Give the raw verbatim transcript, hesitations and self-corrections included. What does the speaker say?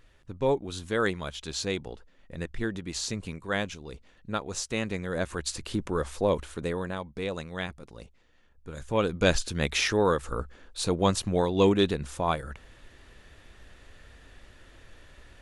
The boat was very much disabled and appeared to be sinking gradually, notwithstanding their efforts to keep her afloat, for they were now bailing rapidly. But I thought it best to make sure of her, so once more loaded and fired.